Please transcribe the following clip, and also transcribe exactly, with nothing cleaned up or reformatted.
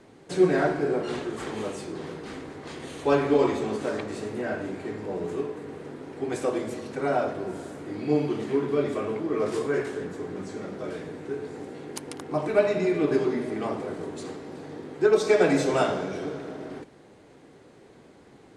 Anche della informazione. Quali ruoli sono stati disegnati, in che modo, come è stato infiltrato il mondo di coloro i quali fanno pure la corretta informazione apparente. Ma prima di dirlo devo dirvi un'altra cosa. Dello schema di Solange